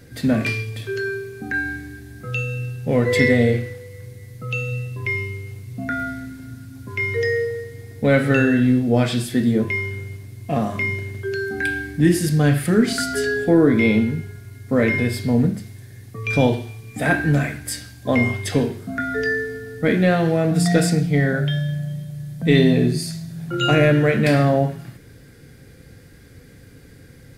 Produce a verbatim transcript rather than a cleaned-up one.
tonight, or today, wherever you watch this video. Um, this is my first horror game right this moment, called That Night on October. Right now, what I'm discussing here is I am right now